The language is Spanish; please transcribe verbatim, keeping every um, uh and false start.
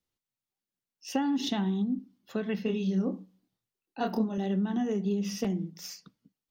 Sunshine fue referido a como la hermana de diez Cents.